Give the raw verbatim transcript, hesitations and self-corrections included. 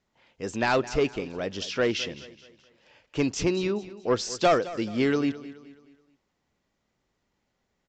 is now taking registration. Continue or start the yearly